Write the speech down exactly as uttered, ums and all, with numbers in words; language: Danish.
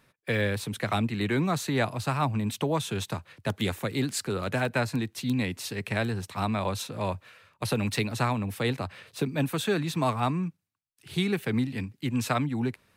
øh, som skal ramme de lidt yngre seere, og så har hun en storesøster, der bliver forelsket, og der, der er sådan lidt teenage-kærlighedsdrama også, og, og sådan nogle ting, og så har hun nogle forældre. Så man forsøger ligesom at ramme hele familien i den samme jule.